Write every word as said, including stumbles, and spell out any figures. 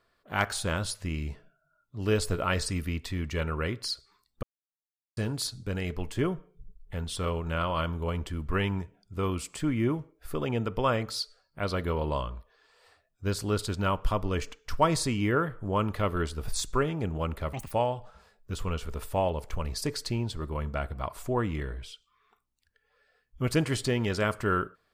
access the list that I C V two generates, but I've since been able to. And so now I'm going to bring those to you, filling in the blanks as I go along. This list is now published twice a year. One covers the spring and one covers the fall. This one is for the fall of twenty sixteen, so we're going back about four years. What's interesting is after